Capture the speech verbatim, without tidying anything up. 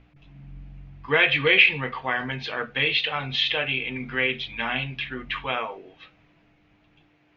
Graduation requirements are based on study in grades nine through twelve.